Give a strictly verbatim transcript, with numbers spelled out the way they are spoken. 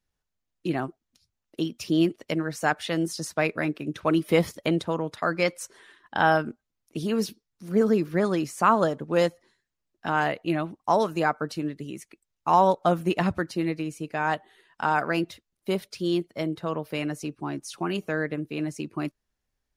you know, eighteenth in receptions, despite ranking twenty-fifth in total targets. Um, he was really, really solid with, uh, you know, all of the opportunities, all of the opportunities he got, uh, ranked fifteenth in total fantasy points, twenty-third in fantasy points